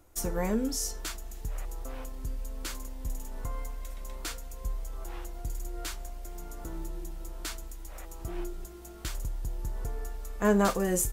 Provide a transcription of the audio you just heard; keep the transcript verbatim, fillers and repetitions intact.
the rims. And that was